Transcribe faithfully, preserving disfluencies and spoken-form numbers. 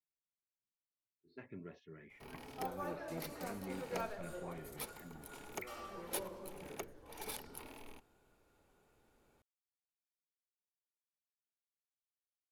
The second restoration was the brand new gas